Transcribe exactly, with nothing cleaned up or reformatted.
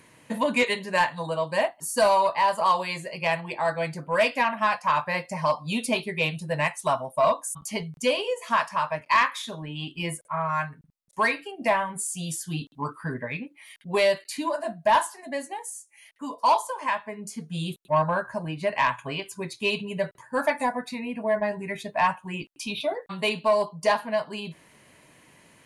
We'll get into that in a little bit. So as always, again, we are going to break down a hot topic to help you take your game to the next level, folks. Today's hot topic actually is on breaking down C-suite recruiting with two of the best in the business who also happen to be former collegiate athletes, which gave me the perfect opportunity to wear my leadership athlete t-shirt. They both definitely